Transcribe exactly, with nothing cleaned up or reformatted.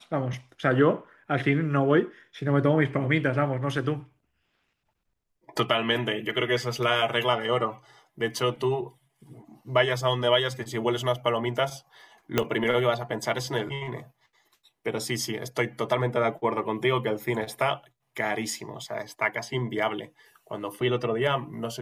Vamos, o sea, yo al fin no voy si no me tomo mis palomitas, vamos, no sé tú. Totalmente, yo creo que esa es la regla de oro. De hecho, tú vayas a donde vayas, que si hueles unas palomitas, lo primero que vas a pensar es en el cine. Pero sí, sí, estoy totalmente de acuerdo contigo que el cine está carísimo, o sea, está casi inviable. Cuando fui el otro día, no sé